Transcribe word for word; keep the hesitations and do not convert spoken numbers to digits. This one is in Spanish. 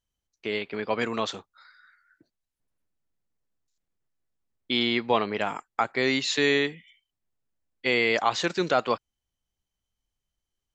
que, que me comiera un oso. Y bueno, mira, aquí dice eh, hacerte un tatuaje.